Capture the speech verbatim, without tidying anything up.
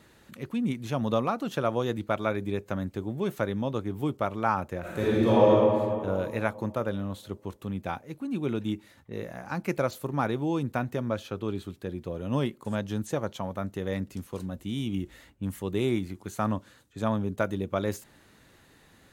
E quindi, diciamo, da un lato c'è la voglia di parlare direttamente con voi e fare in modo che voi parlate al territorio eh, e raccontate le nostre opportunità, e quindi quello di eh, anche trasformare voi in tanti ambasciatori sul territorio. Noi come agenzia facciamo tanti eventi informativi, infoday, quest'anno ci siamo inventati le palestre